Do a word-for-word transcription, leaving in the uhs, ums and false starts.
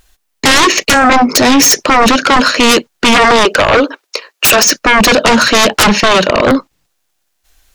Beth yw mantais powdr golchi biolegol dros bowdr olchi arferol?